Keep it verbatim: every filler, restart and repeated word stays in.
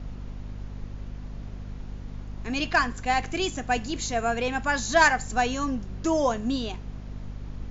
Американская актриса, погибшая во время пожара в своем доме.